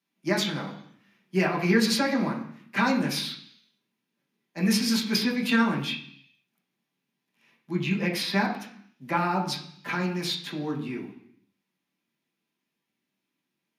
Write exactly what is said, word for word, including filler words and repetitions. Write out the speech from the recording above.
Yes or no? Yeah, okay, here's the second one. Kindness. And this is a specific challenge. Would you accept God's kindness toward you?